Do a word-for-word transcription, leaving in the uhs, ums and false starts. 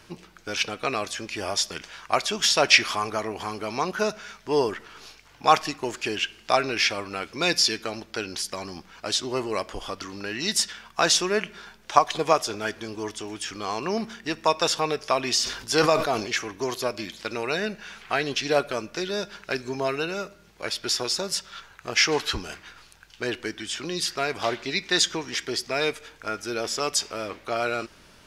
վերջնական արդյունքի հասնել։ Արդյոք սա չի խանգարող հանգամանքը, որ մարդիկ, ովքեր տարիներ շարունակ մեծ եկամուտներ են ստանում այս ուղևորափոխադրումներից, այսօր էլ թաքնված են այդ նույն գործողությունը անում եւ պատասխան է տալիս ձևական ինչ-որ գործադիր տնօրեն, այնինչ իրական տերը այդ գումարները, այսպես ասած, շորթում է մեր պետությունից, նաեւ հարկերի տեսքով, ինչպես նաեւ ձեր ասած կայարան